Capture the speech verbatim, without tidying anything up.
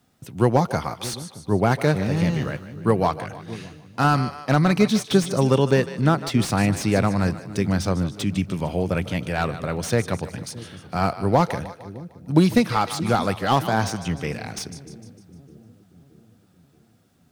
Riwaka hops. Riwaka? That can't be right. Riwaka. Um, and I'm going to get just, just a little bit, not too sciencey. I don't want to dig myself into too deep of a hole that I can't get out of, but I will say a couple things. Uh, Riwaka. When you think hops, you got like your alpha acid and your beta acid.